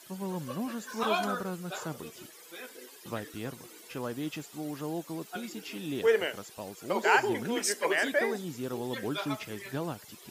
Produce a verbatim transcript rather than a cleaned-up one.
сопутствовало множество разнообразных событий. Во-первых, человечество уже около тысячи лет как расползлось с Земли и колонизировало большую часть галактики.